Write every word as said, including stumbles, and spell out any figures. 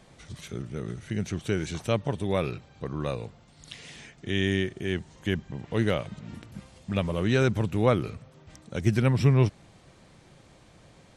Fíjense ustedes, está Portugal, por un lado. Eh, eh, que, oiga, la maravilla de Portugal. Aquí tenemos unos